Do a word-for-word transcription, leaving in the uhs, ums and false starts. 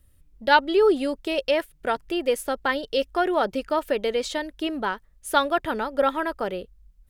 WUKF. ପ୍ରତି ଦେଶ ପାଇଁ ଏକରୁ ଅଧିକ ଫେଡେରେସନ୍ କିମ୍ବା ସଙ୍ଗଠନ ଗ୍ରହଣ କରେ ।